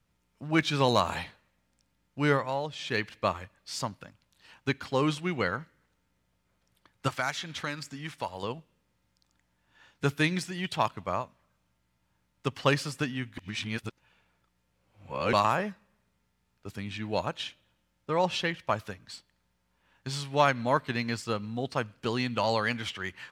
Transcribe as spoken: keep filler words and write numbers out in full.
which is a lie. We are all shaped by something. The clothes we wear, the fashion trends that you follow, the things that you talk about, the places that you buy, the things you watch, they're all shaped by things. This is why marketing is a multi-billion dollar industry.